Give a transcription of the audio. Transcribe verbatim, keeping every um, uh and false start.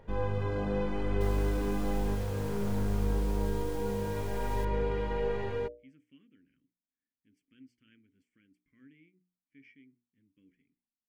He's a father now and spends time with his friends partying, fishing, and boating.